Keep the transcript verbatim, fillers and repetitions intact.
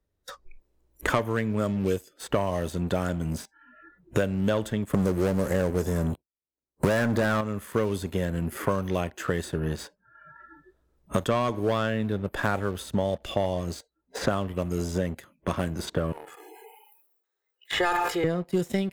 covering them with stars and diamonds, then melting from the warmer air within, ran down and froze again in fern-like traceries. A dog whined and a patter of small paws sounded on the zinc behind the stove. Shocktail, do you think?